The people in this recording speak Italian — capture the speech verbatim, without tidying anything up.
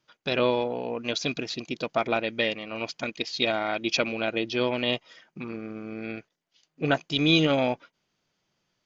però ne ho sempre sentito parlare bene, nonostante sia, diciamo, una regione, mm, un attimino